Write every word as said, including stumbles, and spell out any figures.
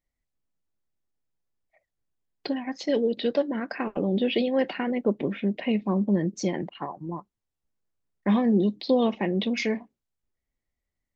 对，而且我觉得马卡龙就是因为它那个不是配方不能减糖嘛，然后你就做了，反正就是